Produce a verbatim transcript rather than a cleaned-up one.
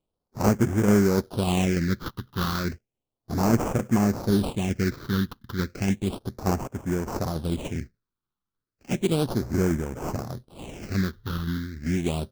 I could hear your cry amidst the crowd, and I set my face like a flint to accomplish the cost of your salvation. I could also hear your shouts. Some of them you watched